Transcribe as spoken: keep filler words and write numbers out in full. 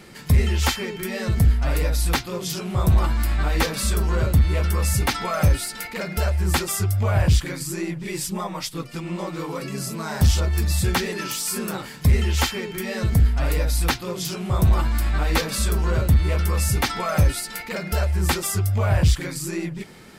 Веришь в хэппи-энд, а я все тот же, мама, а я все рэп. Я просыпаюсь, когда ты засыпаешь. Как заебись, мама, что ты многого не знаешь. А ты все веришь в сына, веришь в хэппи-энд, а я все тот же, мама, а я все рэп. Я просыпаюсь, когда ты засыпаешь. Как заебись.